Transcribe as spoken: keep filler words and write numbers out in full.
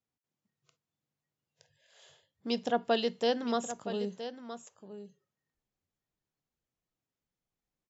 метрополитен москвы